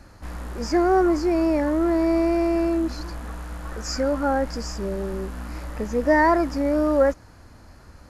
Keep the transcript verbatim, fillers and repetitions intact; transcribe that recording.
It's almost rearranged. It's so hard to say, 'cause I gotta do what's